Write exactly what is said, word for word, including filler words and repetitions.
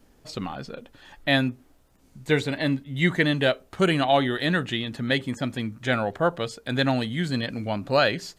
customize it. And there's an and you can end up putting all your energy into making something general purpose and then only using it in one place.